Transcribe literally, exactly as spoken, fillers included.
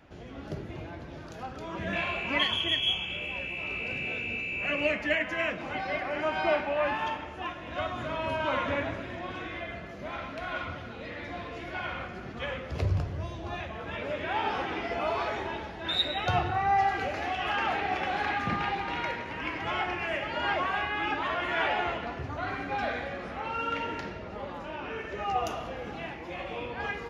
Get it, get it. Hey, look, Jason. Hey, let's go, boys. Let's go, Jason.